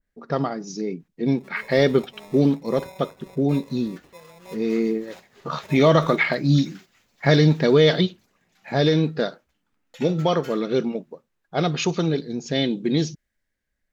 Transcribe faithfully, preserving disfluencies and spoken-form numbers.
مجتمع ازاي، انت حابب تكون ارادتك تكون ايه، إيه اختيارك الحقيقي، هل انت واعي، هل انت مجبر ولا غير مجبر. انا بشوف ان الانسان بنسبة